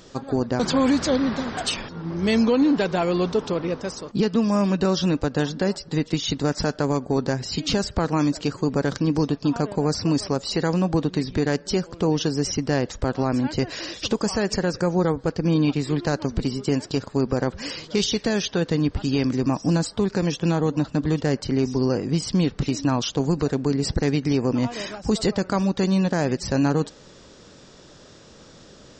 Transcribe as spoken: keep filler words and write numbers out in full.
Я думаю, мы должны подождать две тысячи двадцатого года. Сейчас в парламентских выборах не будет никакого смысла. Все равно будут избирать тех, кто уже заседает в парламенте. Что касается разговоров об отмене результатов президентских выборов, я считаю, что это неприемлемо. У нас столько международных наблюдателей было. Весь мир признал, что выборы были справедливыми. Пусть это кому-то не нравится. Народ